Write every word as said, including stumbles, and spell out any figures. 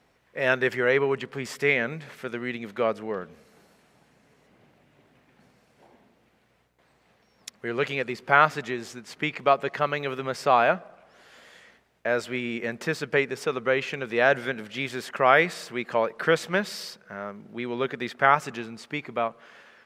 And if you're able, would you please stand for the reading of God's Word? We're looking at these passages that speak about the coming of the Messiah. As we anticipate the celebration of the advent of Jesus Christ, we call it Christmas. Um, we will look at these passages and speak about